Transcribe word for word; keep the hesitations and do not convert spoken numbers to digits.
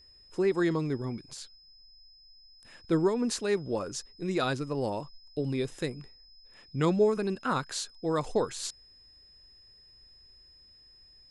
Slavery among the Romans. The Roman slave was, in the eyes of the law, only a thing, no more than an ox or a horse.